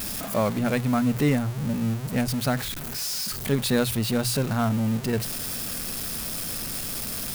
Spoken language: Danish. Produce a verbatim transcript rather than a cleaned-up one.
og vi har rigtig mange idéer, men ja, som sagt, skriv til os, hvis I også selv har nogle idéer